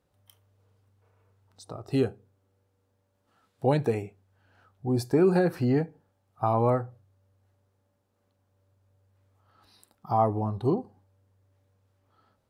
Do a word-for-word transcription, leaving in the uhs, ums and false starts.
Start here. Point A. We still have here our R one two,